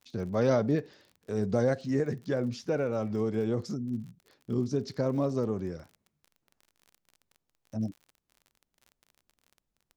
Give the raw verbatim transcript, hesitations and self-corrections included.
İşte bayağı bir e, dayak yiyerek gelmişler herhalde oraya. Yoksa yoksa çıkarmazlar oraya. Yani